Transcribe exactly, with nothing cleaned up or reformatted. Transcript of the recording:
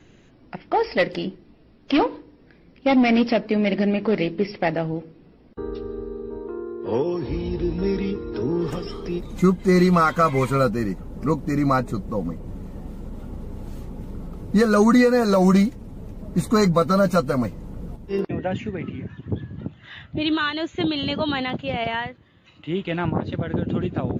Of course लड़की, क्यों यार, मैं नहीं चाहती हूँ मेरे घर में कोई रेपिस्ट पैदा हो। ओ हीर मेरी तू हंसती। चुप तेरी माँ का भोसड़ा तेरी, लोग तेरी माँ चुपता हूँ मैं। ये लौड़ी है ना, लौड़ी, इसको एक बताना चाहता मैं। उदास क्यों बैठी है? मेरी माँ ने उससे मिलने को मना किया है यार। ठीक है ना, माँ से बढ़कर थोड़ी था वो।